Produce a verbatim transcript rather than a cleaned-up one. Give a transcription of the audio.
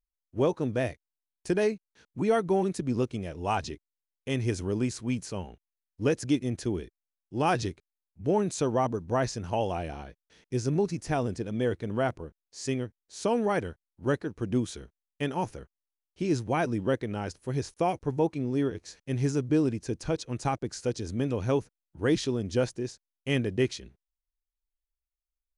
Welcome back. Today, we are going to be looking at Logic and his Really Sweet song. Let's get into it. Logic, born Sir Robert Bryson Hall the third, is a multi-talented American rapper, singer, songwriter, record producer, and author. He is widely recognized for his thought-provoking lyrics and his ability to touch on topics such as mental health, racial injustice, and addiction.